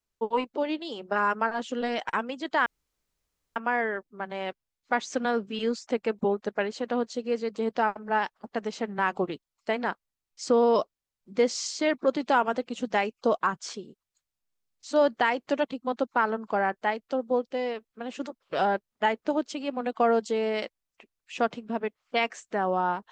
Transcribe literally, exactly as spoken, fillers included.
বই পড়িনি, বা আমার আসলে আমি যেটা আমার মানে পার্সোনাল ভিউজ থেকে বলতে পারি সেটা হচ্ছে গিয়ে যে যেহেতু আমরা একটা দেশের নাগরিক, তাই না? সো দেশের প্রতি তো আমাদের কিছু দায়িত্ব আছে। সো দায়িত্বটা ঠিক মতো পালন করার দায়িত্ব বলতে মানে শুধু আহ, দায়িত্ব হচ্ছে গিয়ে মনে করো যে সঠিকভাবে ট্যাক্স দেওয়া,